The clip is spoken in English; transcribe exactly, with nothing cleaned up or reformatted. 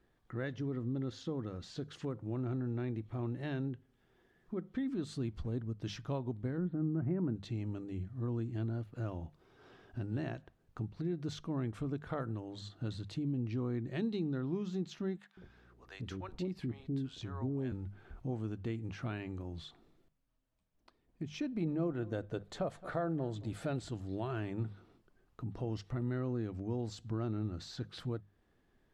graduate of Minnesota, six foot, one hundred ninety pound end, who had previously played with the Chicago Bears and the Hammond team in the early N F L. Annette completed the scoring for the Cardinals as the team enjoyed ending their losing streak with a twenty-three to zero win over the Dayton Triangles. It should be noted that the tough Cardinals defensive line, composed primarily of Wills Brennan, a six foot,